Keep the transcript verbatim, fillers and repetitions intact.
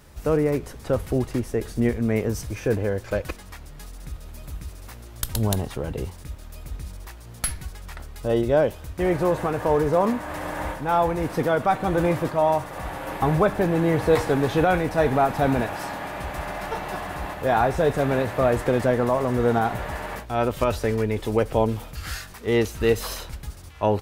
thirty-eight to forty-six newton meters. You should hear a click when it's ready. There you go. New exhaust manifold is on. Now we need to go back underneath the car and whip in the new system. This should only take about ten minutes. Yeah, I say ten minutes, but it's going to take a lot longer than that. Uh, the first thing we need to whip on is this